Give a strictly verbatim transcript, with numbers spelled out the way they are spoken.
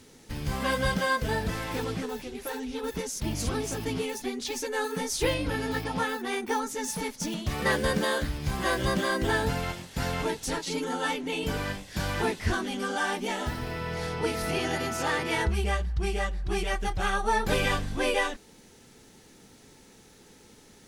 Blah, blah, blah, blah. Come on, come on, can you finally hear what this means? twenty-something years been chasing down this dream, running like a wild man going since fifteen. Na na na, na na na na. We're touching the lightning. We're coming alive, yeah. We feel it inside, yeah. We got, we got, we got the power. We got, we got.